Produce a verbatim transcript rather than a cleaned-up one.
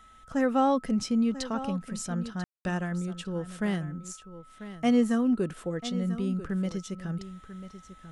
Clerval continued Clerval talking for some time about our mutual friends, our mutual friends and his own good fortune in being permitted to come to